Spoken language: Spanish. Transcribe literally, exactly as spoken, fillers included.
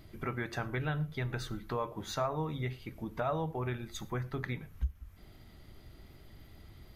el propio Chamberlain quien resultó acusado y ejecutado por el supuesto crimen.